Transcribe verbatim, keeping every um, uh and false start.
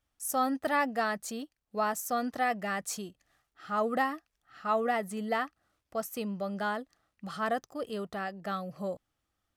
सन्त्रागाची वा सन्त्रागाछी, हावडा, हावडा जिल्ला, पश्चिम बङ्गाल, भारतको एउटा गाउँ हो।